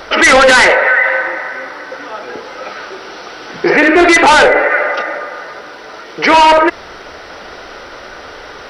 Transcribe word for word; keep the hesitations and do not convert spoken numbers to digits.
भी हो जाए, जिंदगी भर जो आपने